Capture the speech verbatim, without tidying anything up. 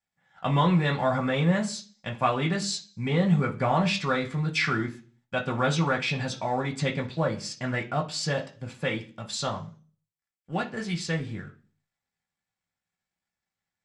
Among them are Hymenaeus and Philetus, men who have gone astray from the truth that the resurrection has already taken place, and they upset the faith of some. What does he say here?